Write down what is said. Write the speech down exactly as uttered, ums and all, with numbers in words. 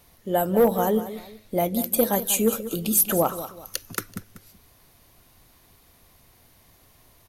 la morale, la littérature et l'histoire.